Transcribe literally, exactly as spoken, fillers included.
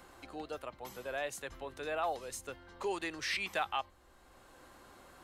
Coda tra Pontedera Est e Pontedera Ovest, code in uscita a